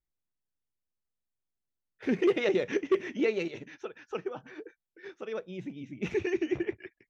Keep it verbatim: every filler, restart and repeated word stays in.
いやいやいや、いやいやいや、それ、それは、それは言い過ぎ言い過ぎ。